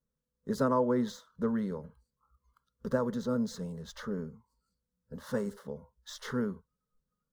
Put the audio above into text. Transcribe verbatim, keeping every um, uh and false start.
is not always the real, but that which is unseen is true, and faithful is true.